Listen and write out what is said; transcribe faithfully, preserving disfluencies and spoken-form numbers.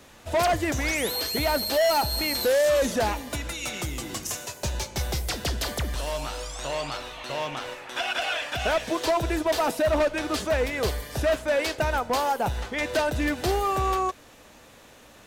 Fala de mim e as boas me beija. Toma, toma, toma. É pro como diz meu parceiro Rodrigo dos Feinhos. Ser feinho tá na moda, então divulga.